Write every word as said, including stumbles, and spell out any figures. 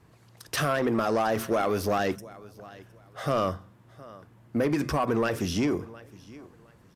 time in my life where I was like, huh, maybe the problem in life is you.